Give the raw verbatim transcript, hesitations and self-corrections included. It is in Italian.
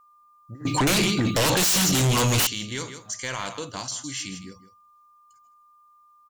Di qui l'ipotesi di un omicidio mascherato da suicidio.